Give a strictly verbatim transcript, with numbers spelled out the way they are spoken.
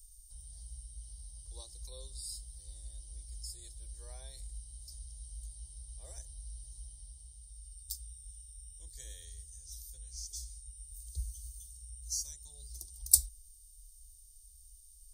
Pull out the clothes and we can see if they're dry. Alright. Okay, has finished the cycle.